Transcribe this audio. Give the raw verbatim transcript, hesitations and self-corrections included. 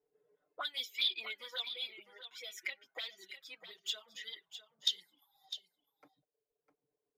En effet, il est désormais une pièce capitale de l'équipe de Jorge Jesus.